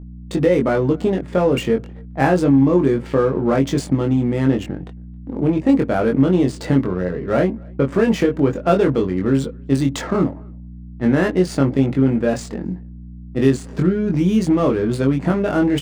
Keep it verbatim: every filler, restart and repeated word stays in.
today by looking at fellowship as a motive for righteous money management. When you think about it, money is temporary, right? But friendship with other believers is eternal, and that is something to invest in. It is through these motives that we come to understand